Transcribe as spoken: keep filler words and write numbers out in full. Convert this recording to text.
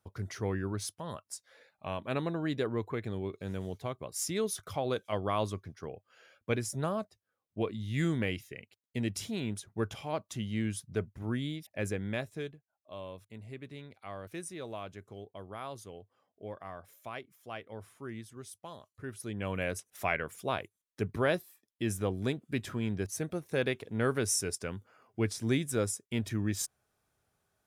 control your response. Um, and I'm going to read that real quick, and then, we'll, and then we'll talk about it. SEALs call it arousal control, but it's not what you may think. In the teams, we're taught to use the breathe as a method of inhibiting our physiological arousal or our fight, flight, or freeze response, previously known as fight or flight. The breath is the link between the sympathetic nervous system, which leads us into response